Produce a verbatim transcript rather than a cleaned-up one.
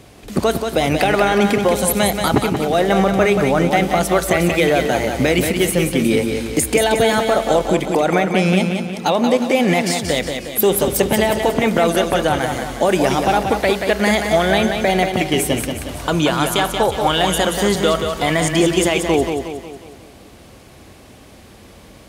Because pan card बनाने की process में आपके मोबाइल नंबर पर एक वन टाइम पासवर्ड सेंड किया जाता है वेरिफिकेशन के लिए। इसके अलावा यहाँ पर और कोई रिक्वायरमेंट नहीं है। अब हम देखते हैं नेक्स्ट स्टेप। तो सबसे पहले आपको अपने ब्राउजर पर जाना है और यहाँ पर आपको टाइप करना है ऑनलाइन पैन एप्लीकेशन। अब यहाँ से आपको online services dot N S D L की साइट को